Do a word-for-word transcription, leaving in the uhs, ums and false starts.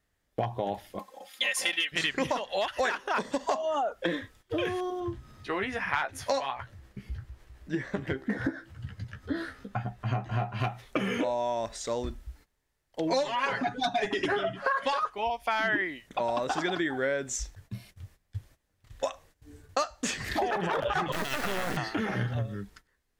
Fuck off, fuck off. Fuck yes, off. hit him, hit him. Oh, wait. Oh. Jordy's hat's oh. fucked. Yeah. Oh, solid. Oh, oh. Fuck off, Harry. Oh, this is gonna be Reds. What? Oh, oh my god.